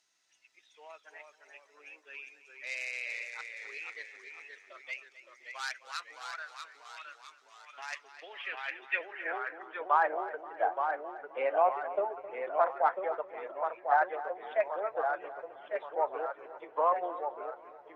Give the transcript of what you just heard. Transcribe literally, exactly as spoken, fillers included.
viçosa, né? Incluindo aí é, as coelhas, coelhas também, no bairro agora, bairro Bom Jesus, é o bairro da cidade. É, nós estamos para o quartel da polícia, para o quartel, estamos chegando lá, estamos chegando, e vamos